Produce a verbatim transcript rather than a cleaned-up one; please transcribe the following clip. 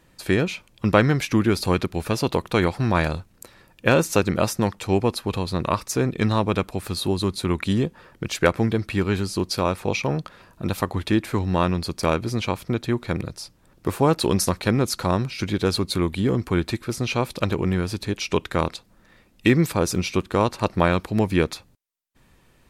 Feersch und bei mir im Studio ist heute Professor Doktor Jochen Meierl. Er ist seit dem ersten Oktober zweitausendachtzehn Inhaber der Professur Soziologie mit Schwerpunkt Empirische Sozialforschung an der Fakultät für Human- und Sozialwissenschaften der T U Chemnitz. Bevor er zu uns nach Chemnitz kam, studierte er Soziologie und Politikwissenschaft an der Universität Stuttgart. Ebenfalls in Stuttgart hat Meierl promoviert.